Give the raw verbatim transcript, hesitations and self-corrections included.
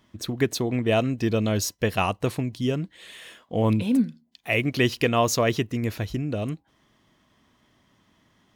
zugezogen werden, die dann als Berater fungieren und Eben. eigentlich genau solche Dinge verhindern.